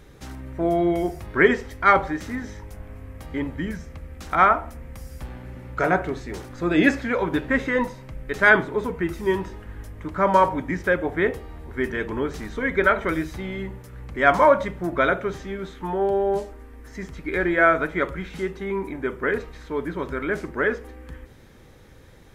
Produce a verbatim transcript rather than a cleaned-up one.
For breast abscesses, in these are galactosing. So the history of the patient at times also pertinent to come up with this type of a, of a diagnosis. So you can actually see there are multiple galactosing, small cystic areas that you're appreciating in the breast. So this was the left breast.